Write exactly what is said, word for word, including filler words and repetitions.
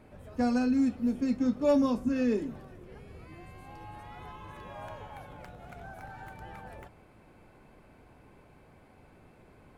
car la lutte ne fait que commencer.